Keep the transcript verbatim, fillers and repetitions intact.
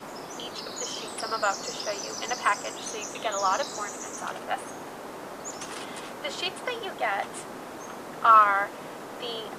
each of the sheets I'm about to show you in a package so you can get a lot of ornaments out of this. The sheets that you get are the